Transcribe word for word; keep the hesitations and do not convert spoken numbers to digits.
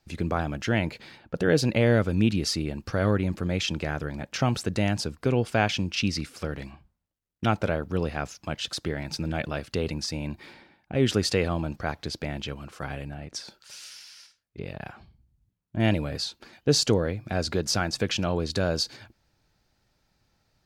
if you can buy him a drink, but there is an air of immediacy and priority information gathering that trumps the dance of good old-fashioned cheesy flirting. Not that I really have much experience in the nightlife dating scene. I usually stay home and practice banjo on Friday nights. Yeah. Anyways, this story, as good science fiction always does,